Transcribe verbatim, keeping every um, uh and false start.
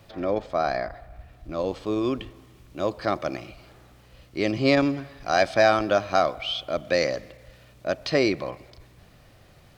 No fire, no food, no company. In him I found a house, a bed, a table,